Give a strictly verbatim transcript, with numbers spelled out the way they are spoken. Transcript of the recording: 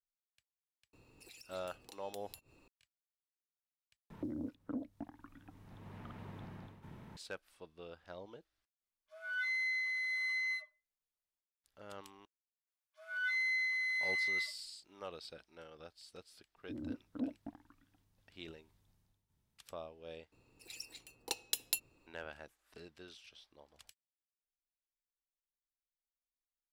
Uh, normal. Except for the helmet. Um. Also, s not a set. No, that's that's the crit and, and healing. Far away. Never had. Th this is just normal.